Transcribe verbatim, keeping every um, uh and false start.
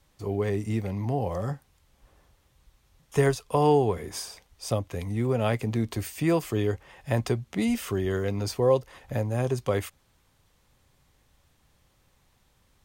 away even more, there's always something you and I can do to feel freer and to be freer in this world, and that is by